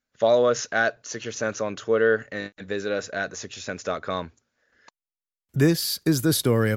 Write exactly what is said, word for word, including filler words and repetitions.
Follow us at Sixer Sense on Twitter and visit us at the sixer sense dot com. This is the story of